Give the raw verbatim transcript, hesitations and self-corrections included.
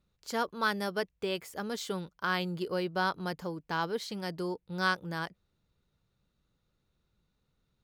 ꯆꯞ ꯃꯥꯟꯅꯕ ꯇꯦꯛꯁ ꯑꯃꯁꯨꯡ ꯑꯥꯏꯟꯒꯤ ꯑꯣꯏꯕ ꯃꯊꯧ ꯇꯥꯕꯁꯤꯡ ꯑꯗꯨ ꯉꯥꯛꯅ